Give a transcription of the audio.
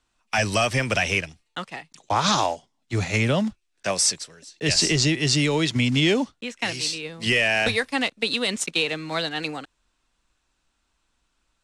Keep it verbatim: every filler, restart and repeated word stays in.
I love him, but I hate him. Okay. Wow. You hate him? That was six words. Is, yes. is, he, is he always mean to you? He's kind of mean to you. Yeah. But you're kind of, but you instigate him more than anyone.